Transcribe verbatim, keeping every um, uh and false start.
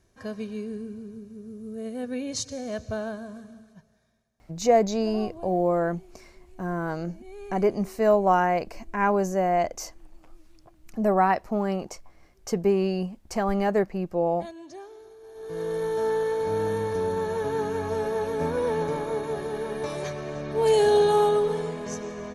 Of you every step of judgy, or um, I didn't feel like I was at the right point to be telling other people.